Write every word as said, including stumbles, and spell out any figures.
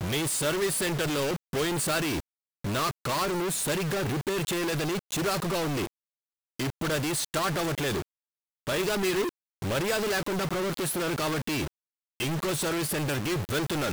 మీ service సెంటర్లో పోయినసారి నా కారును సరిగ్గా రిపేర్ చేయలేదని చిరాకుగా ఉంది. ఇప్పుడది స్టార్ట్ అవ్వట్లేదు. పైగా మీరు మర్యాద లేకుండా ప్రవర్తిస్తున్నారు కాబట్టి ఇంకో సర్వీస్ సెంటర్కి వెళ్తున్నాను.